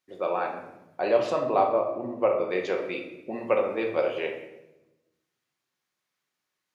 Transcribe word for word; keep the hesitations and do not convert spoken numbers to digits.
Des de l'any, allò semblava un verdader jardí, un verdader verger.